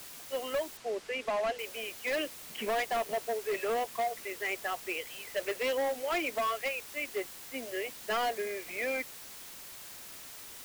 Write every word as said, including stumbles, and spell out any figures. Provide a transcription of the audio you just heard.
Sur l'autre côté, il va y avoir les véhicules qui vont être entreposés là contre les intempéries. Ça veut dire au moins ils vont arrêter de dîner dans le vieux